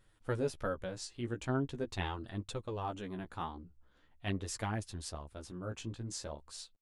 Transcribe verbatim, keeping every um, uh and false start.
For this purpose he returned to the town and took a lodging in a khan, and disguised himself as a merchant in silks.